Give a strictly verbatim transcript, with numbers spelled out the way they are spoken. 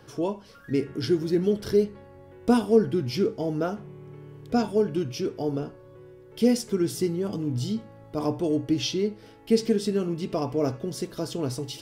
fois, mais je vous ai montré, parole de Dieu en main, parole de Dieu en main, qu'est-ce que le Seigneur nous dit par rapport au péché, qu'est-ce que le Seigneur nous dit par rapport à la consécration, la sanctification,